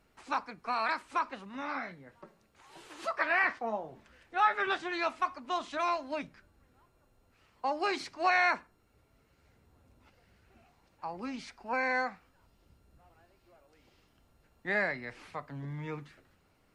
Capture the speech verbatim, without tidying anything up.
Fucking car, that fuck is mine, you fucking asshole. You know, I've been listening to your fucking bullshit all week. Are we square? Are we square? Yeah, you fucking mute.